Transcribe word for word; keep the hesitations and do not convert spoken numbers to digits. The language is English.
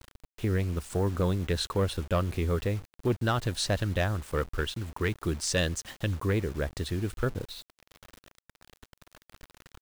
hearing the foregoing discourse of Don Quixote would not have set him down for a person of great good sense and greater rectitude of purpose.